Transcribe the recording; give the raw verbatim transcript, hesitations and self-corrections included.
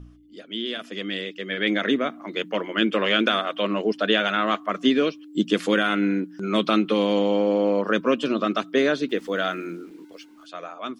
y a mí hace que me, que me venga arriba, aunque por momentos, lógicamente, a todos nos gustaría ganar más partidos y que fueran no tantos reproches, no tantas pegas y que fueran pues más al avance.